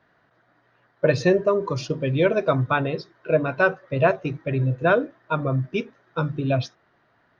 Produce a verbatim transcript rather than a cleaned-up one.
Presenta un cos superior de campanes rematat per àtic perimetral amb ampit amb pilastra.